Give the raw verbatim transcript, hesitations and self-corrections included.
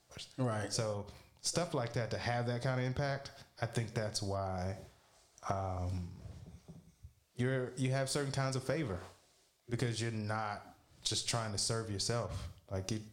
Right. So stuff like that, to have that kind of impact, I think that's why um, you're you have certain kinds of favor, because you're not just trying to serve yourself. Like you,